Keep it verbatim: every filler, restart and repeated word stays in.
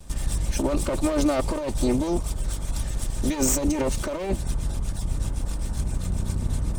чтобы он как можно аккуратнее был, без задиров коры.